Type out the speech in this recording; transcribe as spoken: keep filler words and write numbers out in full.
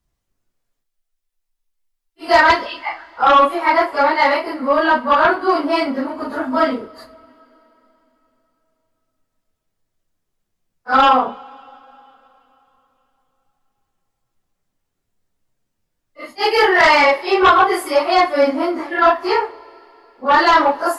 في كمان اه في حاجات كمان اماكن بقولك برضه الهند ممكن تروح بوليوود. اه تفتكر آه، في مناطق سياحية في الهند حلوة كتير ولا مقتصرة